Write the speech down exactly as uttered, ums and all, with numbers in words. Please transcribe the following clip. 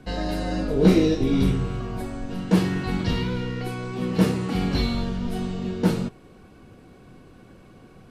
Willie.